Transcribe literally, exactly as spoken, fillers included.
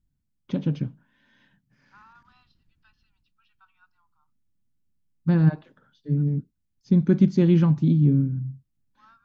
Ciao, ciao, ciao. Ah ouais, je l'ai vu passer, mais du coup, j'ai pas regardé encore. Bah, du coup, c'est c'est une petite série gentille. euh.